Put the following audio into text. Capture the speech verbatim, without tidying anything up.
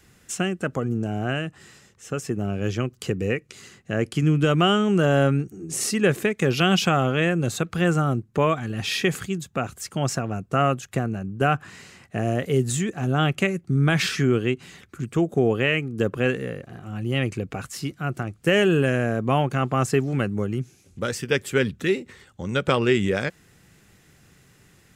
Saint-Apollinaire, ça c'est dans la région de Québec, euh, qui nous demande euh, si le fait que Jean Charest ne se présente pas à la chefferie du Parti conservateur du Canada euh, est dû à l'enquête mâchurée plutôt qu'aux règles de pré- euh, en lien avec le parti en tant que tel. Euh, bon, qu'en pensez-vous, M. Boily? Ben, c'est d'actualité. On en a parlé hier.